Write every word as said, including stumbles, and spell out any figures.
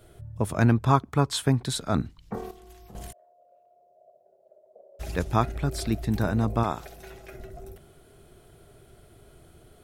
Auf einem Parkplatz fängt es an. Der Parkplatz liegt hinter einer Bar.